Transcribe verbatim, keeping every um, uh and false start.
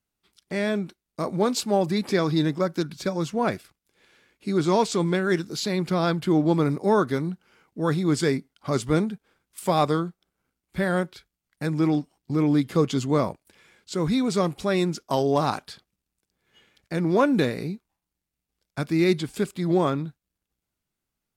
And uh, one small detail he neglected to tell his wife. He was also married at the same time to a woman in Oregon, where he was a husband, father, parent, and little little league coach as well. So he was on planes a lot. And one day, at the age of fifty-one,